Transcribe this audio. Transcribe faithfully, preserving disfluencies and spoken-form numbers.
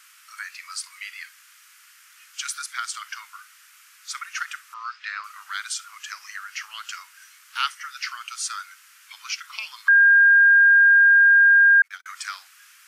of anti-Muslim media. Just this past October, somebody tried to burn down a Radisson hotel here in Toronto after the Toronto Sun published a column about that hotel